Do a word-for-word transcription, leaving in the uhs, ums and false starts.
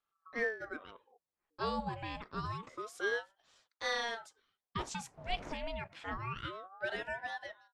um, all women, all inclusive, and it's just reclaiming your power and whatever, rather.